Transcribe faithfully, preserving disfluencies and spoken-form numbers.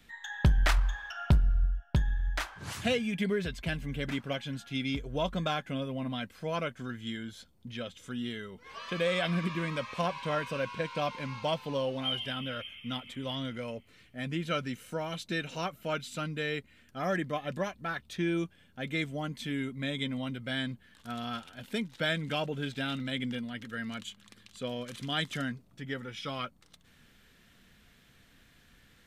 Hey YouTubers, it's Ken from K B D Productions T V. Welcome back to another one of my product reviews just for you. Today I'm going to be doing the Pop-Tarts that I picked up in Buffalo when I was down there not too long ago. And these are the Frosted Hot Fudge Sundae. I already brought, I brought back two. I gave one to Megan and one to Ben. Uh, I think Ben gobbled his down and Megan didn't like it very much. So it's my turn to give it a shot.